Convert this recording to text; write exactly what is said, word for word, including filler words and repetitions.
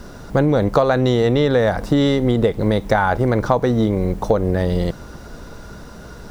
มันเหมือนกรณีนี่เลยอะที่มีเด็กอเมริกาที่มันเข้าไปยิงคนใน